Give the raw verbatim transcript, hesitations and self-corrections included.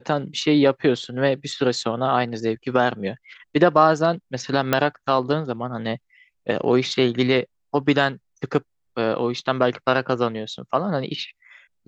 bir şey yapıyorsun ve bir süre sonra aynı zevki vermiyor. Bir de bazen mesela merak kaldığın zaman hani e, o işle ilgili hobiden çıkıp e, o işten belki para kazanıyorsun falan. Hani iş